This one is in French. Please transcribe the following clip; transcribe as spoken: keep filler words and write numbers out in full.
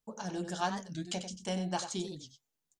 a le grade de capitaine d'artillerie.